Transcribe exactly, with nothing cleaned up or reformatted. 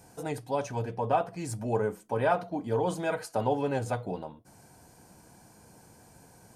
з них сплачувати податки й збори в порядку і розмірах, встановлених законом.